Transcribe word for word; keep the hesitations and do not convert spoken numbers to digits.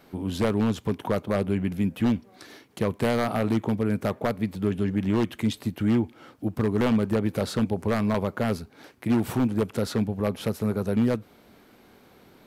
o zero onze ponto quatro barra dois mil e vinte e um, que altera a Lei Complementar quatrocentos e vinte e dois de dois mil e oito, que instituiu o Programa de Habitação Popular Nova Casa, cria o Fundo de Habitação Popular do Estado de Santa Catarina.